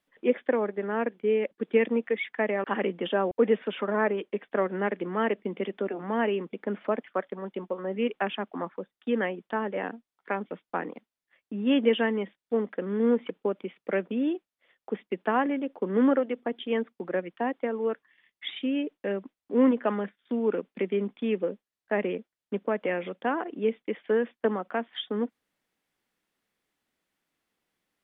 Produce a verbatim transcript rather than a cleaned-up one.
extraordinar de puternică și care are deja o desfășurare extraordinar de mare pe un teritoriu mare, implicând foarte, foarte multe îmbolnăviri, așa cum a fost China, Italia, Franța, Spania. Ei deja ne spun că nu se pot isprăvi cu spitalele, cu numărul de pacienți, cu gravitatea lor și uh, unica măsură preventivă care ne poate ajuta este să stăm acasă și să nu